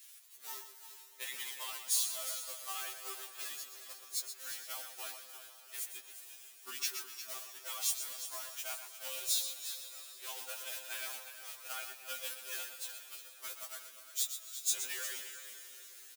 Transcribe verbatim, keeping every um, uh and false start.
Seminary.